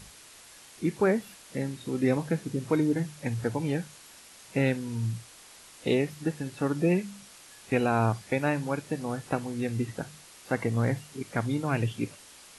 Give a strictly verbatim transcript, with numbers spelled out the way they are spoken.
Y pues, en su, digamos que en su tiempo libre, entre comillas, eh, es defensor de que la pena de muerte no está muy bien vista. O sea, que no es el camino a elegir.